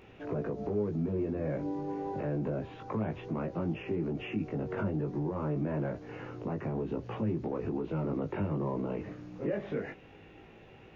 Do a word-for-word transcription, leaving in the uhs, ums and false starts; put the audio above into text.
like a bored millionaire, and uh, scratched my unshaven cheek in a kind of wry manner, like I was a playboy who was out on the town all night. Yes, sir.